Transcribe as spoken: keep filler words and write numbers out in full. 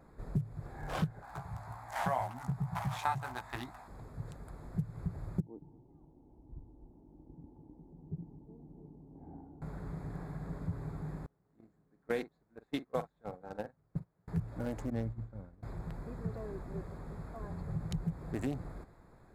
from Château-Lafite the grapes of Lafite Rothschild, Anna, nineteen eighty-five. Even though he was proprietor. Is he?